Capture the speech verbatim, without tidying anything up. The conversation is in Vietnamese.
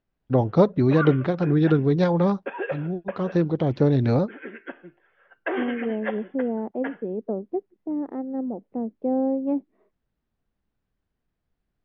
đoàn kết giữa gia đình, các thành viên gia đình với nhau đó. Anh muốn có thêm cái trò chơi này nữa. À, dạ, vậy thì à, em sẽ tổ chức cho anh à, một trò chơi nha.